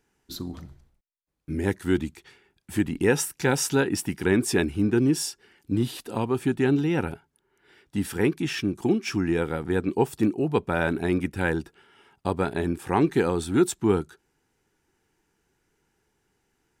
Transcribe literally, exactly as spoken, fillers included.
suchen. Merkwürdig. Für die Erstklässler ist die Grenze ein Hindernis, nicht aber für deren Lehrer. Die fränkischen Grundschullehrer werden oft in Oberbayern eingeteilt, aber ein Franke aus Würzburg